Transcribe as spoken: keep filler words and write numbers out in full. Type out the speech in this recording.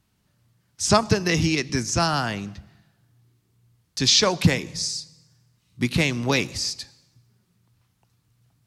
Something that he had designed to showcase became waste.